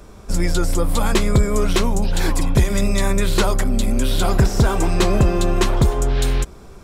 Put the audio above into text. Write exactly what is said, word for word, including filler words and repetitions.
За слова не вывожу. Тебе меня не жалко, мне не жалко самому.